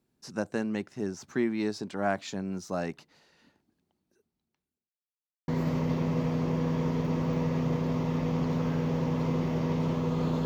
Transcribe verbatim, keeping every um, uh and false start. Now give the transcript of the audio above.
that then make his previous interactions like